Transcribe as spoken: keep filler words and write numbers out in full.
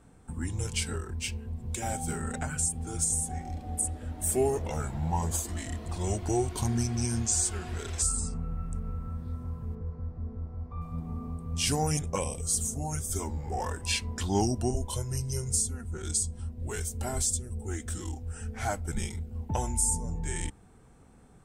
Arena Church, gather as the saints for our monthly Global Communion service. Join us for the March Global Communion service with Pastor Kweku happening on Sunday,